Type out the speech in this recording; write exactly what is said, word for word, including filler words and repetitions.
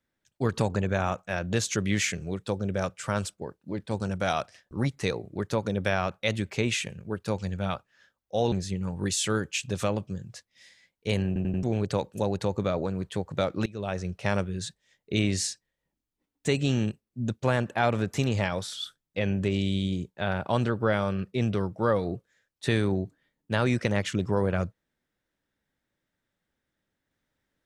We're talking about uh, distribution. We're talking about transport. We're talking about retail. We're talking about education. We're talking about all things, you know, research, development. And when we talk, what we talk about when we talk about legalizing cannabis is taking the plant out of the teeny house and the uh, underground indoor grow to now you can actually grow it out.